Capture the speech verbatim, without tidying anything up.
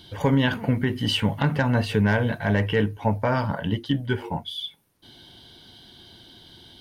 Première compétition internationale à laquelle prend part l'équipe de France.